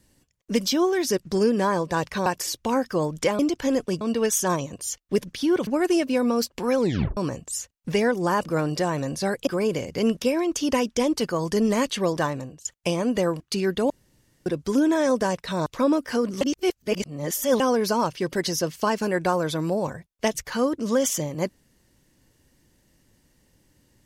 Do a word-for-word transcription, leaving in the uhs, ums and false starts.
The jewelers at Blue Nile dot com got sparkle down independently owned to a science with beautiful, worthy of your most brilliant moments. Their lab-grown diamonds are graded and guaranteed identical to natural diamonds, and they're to your door. Go to Blue Nile dot com, promo code LISTEN, six dollars off your purchase of five hundred dollars or more. That's code LISTEN at